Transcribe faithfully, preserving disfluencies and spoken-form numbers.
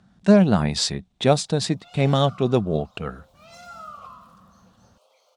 There lies it, just as it came out of the water.